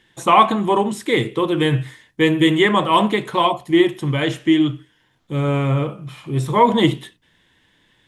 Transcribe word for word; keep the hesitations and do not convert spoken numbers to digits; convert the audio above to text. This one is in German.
sagen, worum es geht, oder? Wenn, wenn, wenn jemand angeklagt wird, zum Beispiel, äh, weiß doch auch nicht,